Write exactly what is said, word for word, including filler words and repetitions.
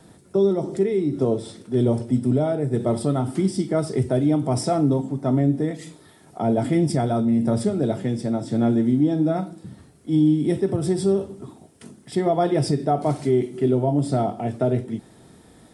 Todos los créditos de los titulares de personas físicas estarían pasando justamente a la agencia, a la administración de la Agencia Nacional de Vivienda, y este proceso lleva varias etapas que, que lo vamos a, a estar explicando.